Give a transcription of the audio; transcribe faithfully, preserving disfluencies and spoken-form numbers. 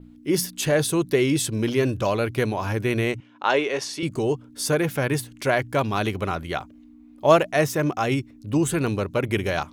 इस छह सौ तेईस मिलियन डॉलर के मुआहदे ने आई एस सी को सर-ए-फ़हरिस्त ट्रैक का मालिक बना दिया और एस एम आई दूसरे नंबर पर गिर गया।